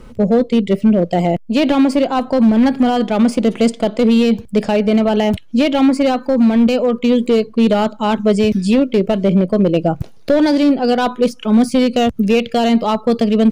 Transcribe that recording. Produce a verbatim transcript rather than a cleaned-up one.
बहुत ही डिफरेंट होता है। ये ड्रामा सीरियल आपको मन्नत मुराद ड्रामा सीरियल रिप्लेस करते हुए दिखाई देने वाला है। ये ड्रामा सीरियल आपको मंडे और ट्यूसडे की रात आठ बजे जियो टी पर देखने को मिलेगा। तो नाज़रीन, अगर आप इस ड्रामा सीरियल का वेट कर रहे हैं तो आपको तकरीबन